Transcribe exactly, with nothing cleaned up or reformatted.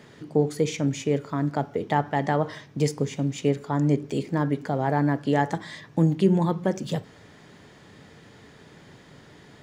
कोख से शमशेर खान का बेटा पैदा हुआ जिसको शमशेर खान ने देखना भी गवारा ना किया था। उनकी मोहब्बत या